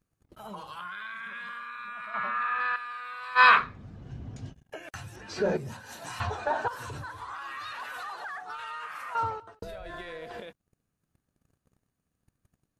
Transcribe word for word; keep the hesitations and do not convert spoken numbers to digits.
최악이다.